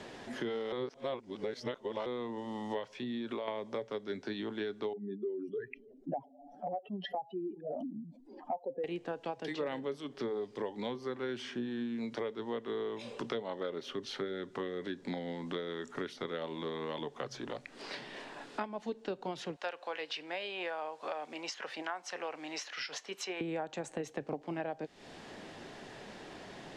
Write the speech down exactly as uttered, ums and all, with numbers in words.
că la Budaș-Dracul va fi la data de întâi iulie două mii douăzeci și doi. Da, atunci va fi um, acoperită toată Sigur, am văzut uh, prognozele și, într-adevăr, putem avea resurse pe ritmul de creștere al uh, alocațiilor. Am avut consultări colegii mei, uh, Ministrul Finanțelor, Ministrul Justiției. Aceasta este propunerea pe